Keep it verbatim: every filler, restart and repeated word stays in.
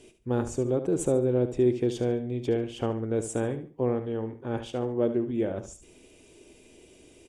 محصولات صادراتی کشور نیجر شامل سنگ، اورانیوم، احشام و لوبیا است.